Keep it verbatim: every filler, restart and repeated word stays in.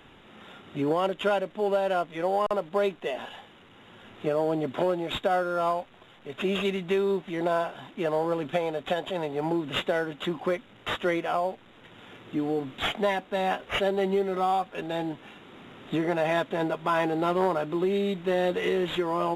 You want to try to pull that up. You don't want to break that. You know, when you're pulling your starter out, it's easy to do if you're not, you know, really paying attention and you move the starter too quick straight out. You will snap that, send the unit off, and then you're going to have to end up buying another one. I believe that is your oil